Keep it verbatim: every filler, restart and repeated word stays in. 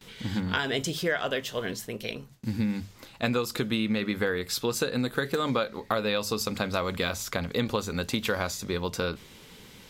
mm-hmm. um, and to hear other children's thinking. Mm-hmm. And those could be maybe very explicit in the curriculum, but are they also sometimes, I would guess, kind of implicit, and the teacher has to be able to